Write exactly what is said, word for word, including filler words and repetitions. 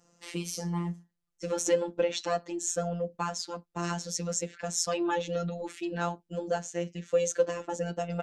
Difícil, né? Se você não prestar atenção no passo a passo, se você ficar só imaginando o final, não dá certo. E foi isso que eu tava fazendo, eu tava